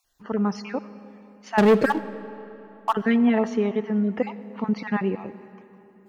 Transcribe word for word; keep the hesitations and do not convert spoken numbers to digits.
informazio, sarritan ordainarazi egiten dute funtzionarioek.